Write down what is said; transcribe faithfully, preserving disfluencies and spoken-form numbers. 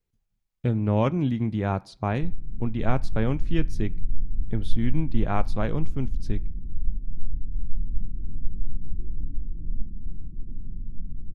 Im Norden liegen die A zwei und die A zweiundvierzig, im Süden die A zweiundfünfzig.